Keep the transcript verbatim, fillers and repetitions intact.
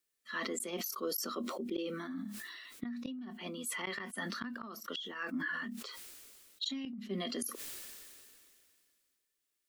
gerade selbst größere Probleme, nachdem er Pennys Heiratsantrag ausgeschlagen hat. Sheldon findet es